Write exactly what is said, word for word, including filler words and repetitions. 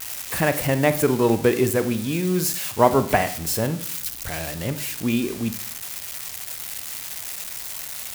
kind of connected a little bit is that we use Robert Pattinson, proud of that name, we, we